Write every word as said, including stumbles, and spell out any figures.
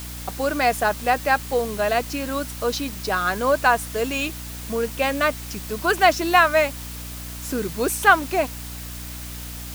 शापूर मॅसांतल्या त्या पोंगलाची रूच अशी जानोत आसतली म्हूण केन्ना चिंतूंकच नाशिल्लें हावें. सुरबूस सामकें.